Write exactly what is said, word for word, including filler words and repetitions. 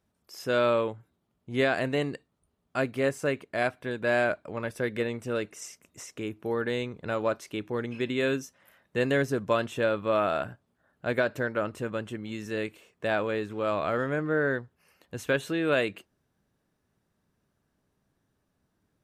So, yeah, and then I guess like after that, when I started getting to like s- skateboarding and I watched skateboarding videos, then there's a bunch of uh I got turned on to a bunch of music that way as well. I remember especially like